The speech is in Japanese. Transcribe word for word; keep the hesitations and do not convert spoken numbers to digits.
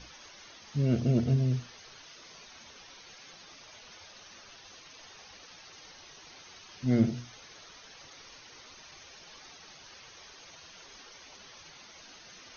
うんうんうん。うん。